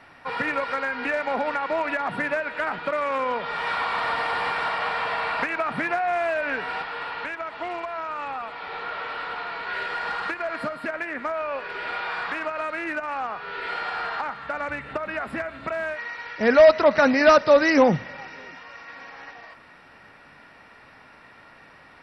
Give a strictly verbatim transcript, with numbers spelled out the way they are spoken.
Pido que le enviemos una bulla a Fidel Castro. ¡Viva Fidel! ¡Viva Cuba! ¡Viva el socialismo! ¡Viva la vida! ¡Hasta la victoria siempre! El otro candidato dijo: